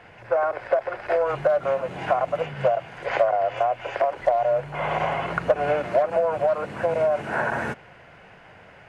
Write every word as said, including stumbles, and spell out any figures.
Ground, second floor bedroom at the top of the steps. Uh, mattress on fire. Gonna need one more water can.